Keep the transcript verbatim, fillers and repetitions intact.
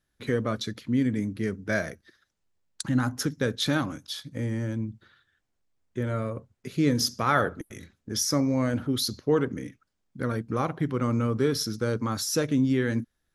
care about your community and give back. And I took that challenge, and, you know, he inspired me. There's someone who supported me. They're like, a lot of people don't know this, is that my second year in